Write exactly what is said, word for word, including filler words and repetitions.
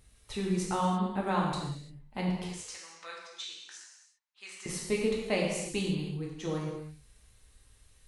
threw his arm around him, and kissed him on both cheeks, his disfigured face beaming with joy.